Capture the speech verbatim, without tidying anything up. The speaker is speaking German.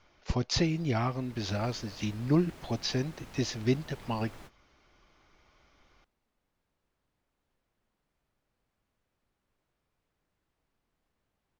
Vor zehn Jahren besaßen sie null Prozent des Windmarktes.